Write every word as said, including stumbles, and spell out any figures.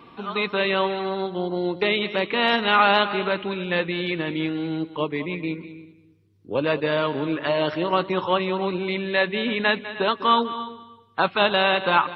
فينظروا كيف كان عاقبة الذين من قبلهم ولدار الآخرة خير للذين اتقوا أفلا تعقلون